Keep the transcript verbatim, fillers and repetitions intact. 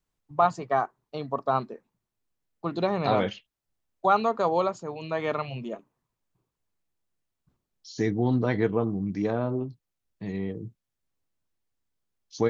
básica e importante. Cultura A general. ver, ¿Cuándo acabó la Segunda Guerra Mundial? Segunda Guerra Mundial eh, fue